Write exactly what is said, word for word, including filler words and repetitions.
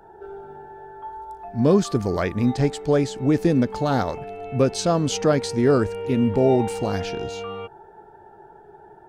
Most of the lightning takes place within the cloud, but some strikes the earth in bold flashes.